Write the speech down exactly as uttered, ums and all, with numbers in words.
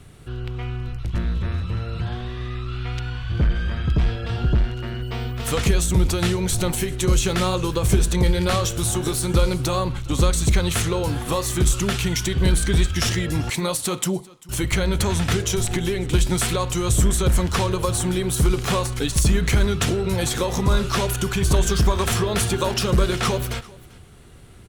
Verkehrst du mit deinen Jungs, dann fickt ihr euch anal oder Fisting in den Arsch, bis Riss in deinem Darm. Du sagst, ich kann nicht flowen. Was willst du, King? Steht mir ins Gesicht geschrieben. Knast-Tattoo. Für keine tausend Bitches, gelegentlich ne Slut. Du hörst Suicide von Kolle, weil's zum Lebenswille passt. Ich ziehe keine Drogen, ich rauche meinen Kopf. Du kriegst austauschbare Fronts, die raucht schon bei der Kopf.